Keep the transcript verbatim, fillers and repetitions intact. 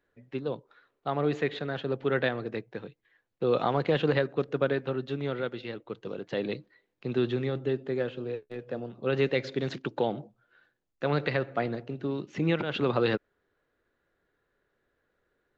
দিল, তো আমার ওই সেকশনে আসলে পুরোটাই আমাকে দেখতে হয়। তো আমাকে আসলে হেল্প করতে পারে ধরো জুনিয়ররা, বেশি হেল্প করতে পারে চাইলে, কিন্তু জুনিয়রদের থেকে আসলে তেমন, ওরা যেহেতু এক্সপিরিয়েন্স একটু কম, তেমন একটা হেল্প পাই না, কিন্তু সিনিয়ররা আসলে ভালো